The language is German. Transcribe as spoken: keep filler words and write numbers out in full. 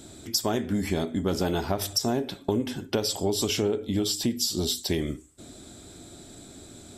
Zwei Bücher über seine Haftzeit und das russische Justizsystem.